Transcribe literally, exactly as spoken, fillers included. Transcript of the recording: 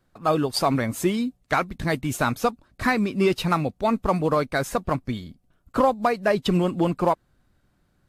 โดยលោកសំរងស៊ីកាលពីថ្ងៃទីសាមសិបខែមិនិនាឆ្នាំmột nghìn chín trăm chín mươi bảyក្របបីដៃចំនួនbốnគ្រាប់